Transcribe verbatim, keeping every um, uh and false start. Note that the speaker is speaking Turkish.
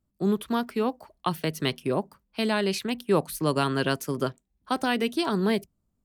Unutmak yok, affetmek yok, helalleşmek yok sloganları atıldı. Hatay'daki anma